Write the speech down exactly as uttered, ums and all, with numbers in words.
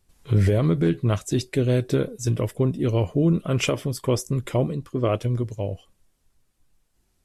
Wärmebild-Nachtsichtgeräte sind aufgrund ihrer hohen Anschaffungskosten kaum in privatem Gebrauch.